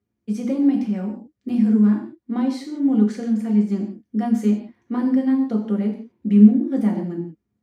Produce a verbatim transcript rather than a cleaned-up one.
नैजिदाइन मायथाइयाव नेहरूआ माइसुर मुलुगसोलोंसालिजों गांसे मानगोनां डक्टरेट बिमुं होजादोंमोन।